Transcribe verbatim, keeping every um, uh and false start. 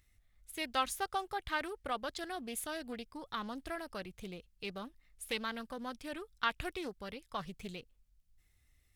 ସେ ଦର୍ଶକଙ୍କଠାରୁ ପ୍ରବଚନ ବିଷୟଗୁଡ଼ିକୁ ଆମନ୍ତ୍ରଣ କରିଥିଲେ ଏବଂ ସେମାନଙ୍କ ମଧ୍ୟରୁ ଆଠଟି ଉପରେ କହିଥିଲେ ।